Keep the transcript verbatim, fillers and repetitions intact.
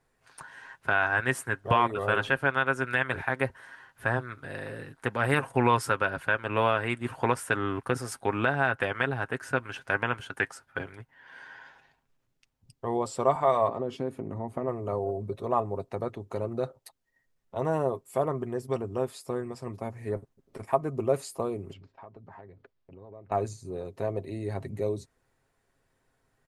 فهنسند بعض. ايوه فانا ايوه. شايف ان انا لازم نعمل حاجة، فاهم؟ آه، تبقى هي الخلاصة بقى، فاهم؟ اللي هو هي دي خلاصة القصص كلها، هتعملها هتكسب، مش هتعملها مش هتكسب، فاهمني؟ هو الصراحة أنا شايف إن هو فعلا لو بتقول على المرتبات والكلام ده، أنا فعلا بالنسبة لللايف ستايل مثلا بتاعتي، هي بتتحدد باللايف ستايل، مش بتتحدد بحاجة. اللي هو بقى أنت عايز تعمل إيه، هتتجوز